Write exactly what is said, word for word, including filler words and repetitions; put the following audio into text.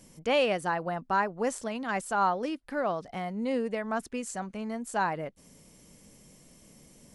Day as I went by whistling, I saw a leaf curled and knew there must be something inside it.